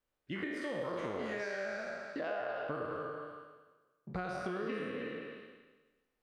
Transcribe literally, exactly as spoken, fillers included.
You can still virtualize. Yeah. Yeah. For pass through.